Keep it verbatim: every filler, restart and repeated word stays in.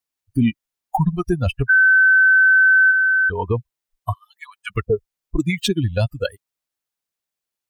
കുടുംബത്തെ നഷ്ട ലോകം ആകെ ഒറ്റപ്പെട്ട് പ്രതീക്ഷകളില്ലാത്തതായി.